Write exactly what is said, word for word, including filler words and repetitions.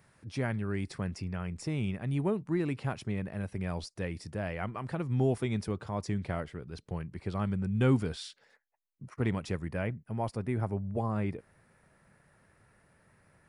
January twenty nineteen, and you won't really catch me in anything else day to day. I'm, I'm kind of morphing into a cartoon character at this point because I'm in the Novus pretty much every day. And whilst I do have a wide